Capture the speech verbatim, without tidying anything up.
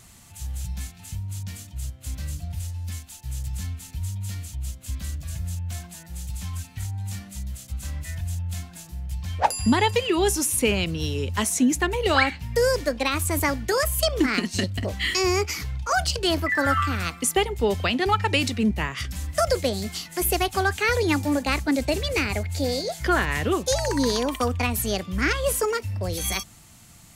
Maravilhoso, Semi. Assim está melhor. Tudo graças ao doce mágico. ah, onde devo colocar? Espere um pouco, ainda não acabei de pintar. Tudo bem. Você vai colocá-lo em algum lugar quando terminar, ok? Claro. E eu vou trazer mais uma coisa.